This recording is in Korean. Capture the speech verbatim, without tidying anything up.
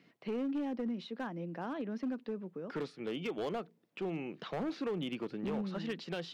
대응해야 되는 이슈가 아닌가 이런 생각도 해보고요. 그렇습니다. 이게 워낙 좀 당황스러운 일이거든요. 음. 사실 지난